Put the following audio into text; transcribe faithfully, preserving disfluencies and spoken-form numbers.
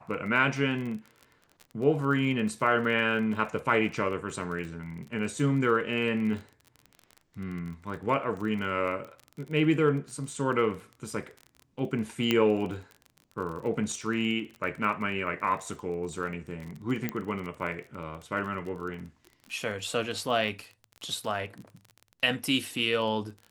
But imagine Wolverine and Spider-Man have to fight each other for some reason, and assume they're in, hmm, like what arena? Maybe they're in some sort of this like open field or open street, like not many like obstacles or anything. Who do you think would win in a fight? Uh, Spider-Man or Wolverine? Sure. So just like, just like empty field,